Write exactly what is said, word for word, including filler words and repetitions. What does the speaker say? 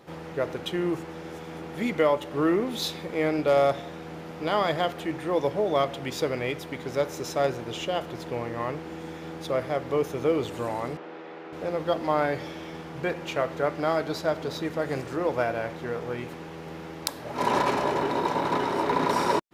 Got the two V-belt grooves, and uh, now I have to drill the hole out to be seven eighths because that's the size of the shaft it's going on. So I have both of those drawn. And I've got my bit chucked up. Now I just have to see if I can drill that accurately.